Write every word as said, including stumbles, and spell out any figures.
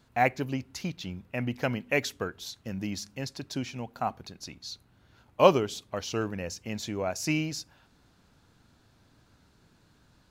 actively teaching and becoming experts in these institutional competencies. Others are serving as N C O I Cs,